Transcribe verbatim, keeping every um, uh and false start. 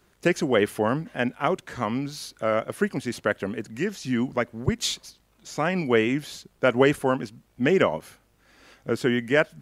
takes a waveform, and out comes uh, a frequency spectrum. It gives you like which sine waves that waveform is made of. Uh, so you get